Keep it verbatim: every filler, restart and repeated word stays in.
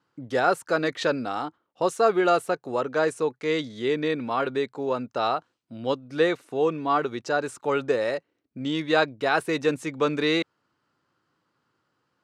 Gas ಕನೆಕ್ಷನ್ನ ಹೊಸ ವಿಳಾಸಕ್ ವರ್ಗಾಯ್ಸೋಕೆ ಏನೇನ್ ಮಾಡ್ಬೇಕು ಅಂತ ಮೊದ್ಲೇ ಫೋನ್ ಮಾಡ್ ವಿಚಾರ್ಸ್ಕೊಳ್ದೇ ನೀವ್ಯಾಕ್ ಗ್ಯಾಸ್ ಏಜೆನ್ಸಿಗ್ ಬಂದ್ರಿ?